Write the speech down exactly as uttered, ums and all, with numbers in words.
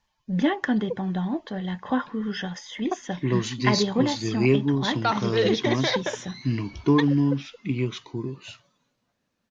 Bien qu'indépendante, la Croix-Rouge suisse Los a des discos de relations Diego son étroites cada avec vez l'État más suisse. nocturnos y oscuros.